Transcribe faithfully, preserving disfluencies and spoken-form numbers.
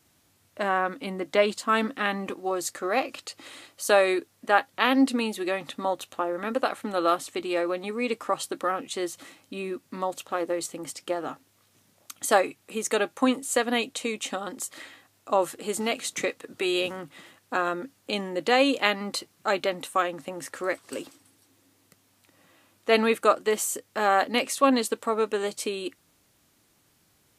um, in the daytime and was correct. So that and means we're going to multiply. Remember that from the last video. When you read across the branches, you multiply those things together. So he's got a zero point seven eight two chance of his next trip being um, in the day and identifying things correctly. Then we've got this uh, next one is the probability